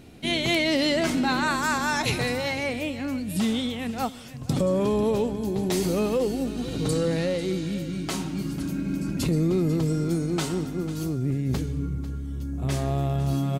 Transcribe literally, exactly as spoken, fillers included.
If my hands in a total praise to you. Uh,